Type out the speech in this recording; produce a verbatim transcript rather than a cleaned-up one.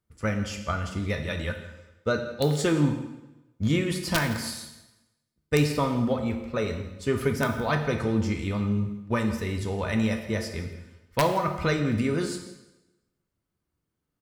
French, Spanish, you get the idea. But also use tags based on what you're playing. So for example, I play Call of Duty on Wednesdays or any F P S game. If I want to play with viewers,